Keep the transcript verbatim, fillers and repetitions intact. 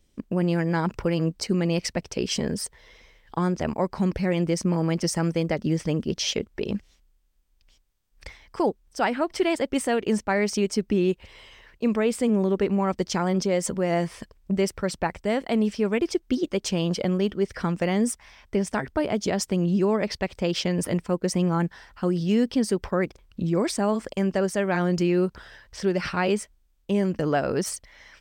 when you're not putting too many expectations on them or comparing this moment to something that you think it should be. Cool. So I hope today's episode inspires you to be embracing a little bit more of the challenges with this perspective. And if you're ready to beat the change and lead with confidence, then start by adjusting your expectations and focusing on how you can support yourself and those around you through the highs and the lows.